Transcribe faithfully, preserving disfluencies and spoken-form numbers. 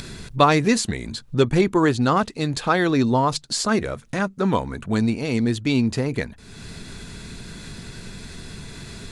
By this means, the paper is not entirely lost sight of at the moment when the aim is being taken.